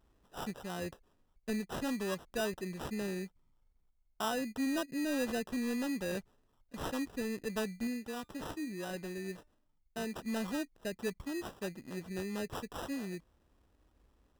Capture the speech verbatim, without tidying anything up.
replied, and a tremble of doubt and dismay. "I do not know as I can remember. Something about being glad to see you, I believe, and my hope that your plans for the evening might succeed."